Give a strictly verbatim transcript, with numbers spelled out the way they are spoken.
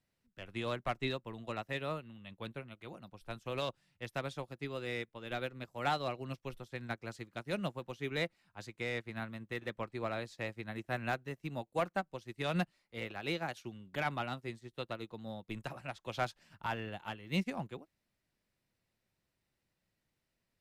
perdió el partido por un gol a cero en un encuentro en el que, bueno, pues tan solo estaba ese objetivo de poder haber mejorado algunos puestos en la clasificación, no fue posible, así que finalmente el Deportivo Alavés se finaliza en la decimocuarta posición. Eh, la Liga es un gran balance, insisto, tal y como pintaban las cosas al, al inicio, aunque bueno,